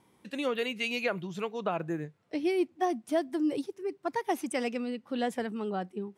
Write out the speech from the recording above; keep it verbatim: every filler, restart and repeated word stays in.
इतनी हो जानी चाहिए कि हम दूसरों को उधार दे दें। ये इतना जल्द, ये तुम्हें पता कैसे चला कि मैं खुला सरफ मंगवाती हूँ?